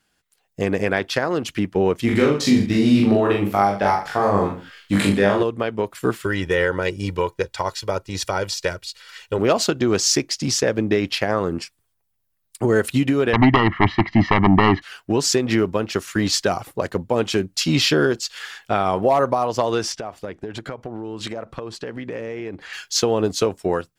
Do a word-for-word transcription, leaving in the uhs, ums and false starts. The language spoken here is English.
And and I challenge people, if you go to the morning five dot com, you can download my book for free there, my ebook that talks about these five steps. And we also do a sixty-seven day challenge where if you do it every day for sixty-seven days, we'll send you a bunch of free stuff, like a bunch of t-shirts, uh, water bottles, all this stuff. Like there's a couple rules. You got to post every day and so on and so forth.